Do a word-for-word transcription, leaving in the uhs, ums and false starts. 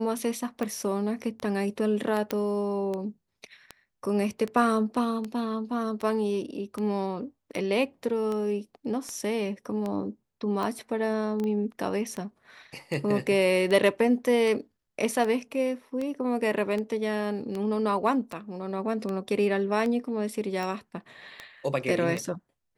cómo hacen esas personas que están ahí todo el rato con este pam, pam, pam, pam, pam y, y como electro y no sé, es como too much para mi cabeza. Como que de repente, esa vez que fui, como que de repente ya uno no aguanta, uno no aguanta, uno quiere ir al baño y como decir ya basta. O para que Pero orine. eso.